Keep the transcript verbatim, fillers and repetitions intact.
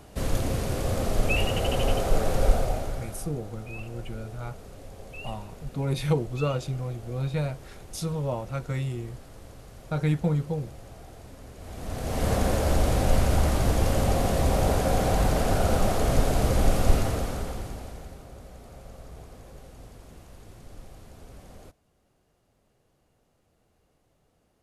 每次我回国都会觉得它啊多了一些我不知道的新东西，比如说现在支付宝它可以它可以碰一碰。